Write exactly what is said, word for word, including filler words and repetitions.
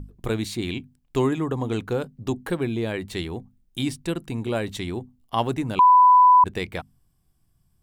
പ്രവിശ്യയിൽ തൊഴിലുടമകൾക്ക് ദുഃഖവെള്ളിയാഴ്ചയോ ഈസ്റ്റർ തിങ്കളാഴ്ചയോ അവധി നൽകേണ്ടതേക്കാം.